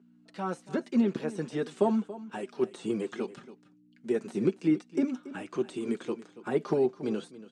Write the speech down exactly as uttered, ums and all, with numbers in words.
Podcast wird Ihnen präsentiert vom Heiko Theme Club. Werden Sie Mitglied im Heiko Theme Club. heiko